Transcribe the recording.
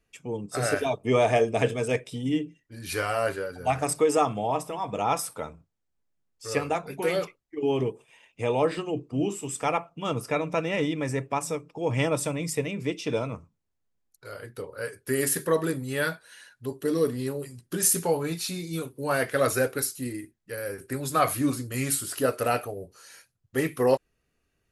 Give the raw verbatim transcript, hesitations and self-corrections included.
Tipo, não sei se você já É, viu a realidade, mas aqui, já, já, já. lá com as coisas à mostra, é um abraço, cara. Se Pronto. andar com Então, correntinha de ouro, relógio no pulso, os caras, mano, os caras não tá nem aí, mas aí passa correndo, assim, eu nem, você nem vê tirando. é, então é, tem esse probleminha do Pelourinho, principalmente em com aquelas épocas que é, tem uns navios imensos que atracam bem próximo.